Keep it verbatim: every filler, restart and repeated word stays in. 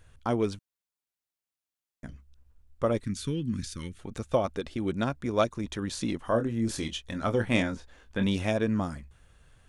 I was but I consoled myself with the thought that he would not be likely to receive harder usage in other hands than he had in mine.